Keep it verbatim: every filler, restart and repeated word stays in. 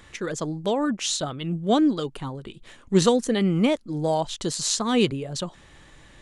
as a large sum in one locality results in a net loss to society as a whole.